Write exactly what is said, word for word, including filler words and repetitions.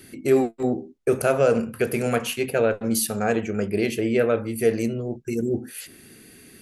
Eu, eu tava, porque eu tenho uma tia que ela é missionária de uma igreja e ela vive ali no Peru.